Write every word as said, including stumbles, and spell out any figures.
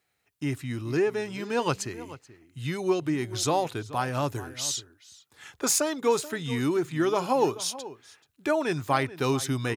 If you live in humility, you will be exalted by others. The same goes for you if you're the host. Don't invite those who make